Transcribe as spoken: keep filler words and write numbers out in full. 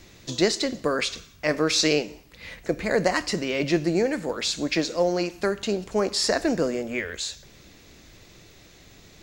distant burst ever seen. Compare that to the age of the universe, which is only thirteen point seven billion years.